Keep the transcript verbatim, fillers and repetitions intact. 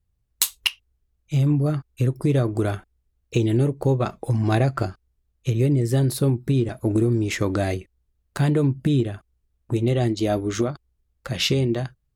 Embwa erikwiragura eine n'orukoba omu maraka eriyo nezaanisa omupiira oguri omu maisho gaayo kandi omupiira gwine erangi ya bujwa kashenda